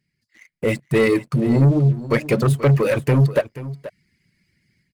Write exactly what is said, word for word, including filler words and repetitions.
Este, tú, pues, ¿qué otro superpoder te gusta?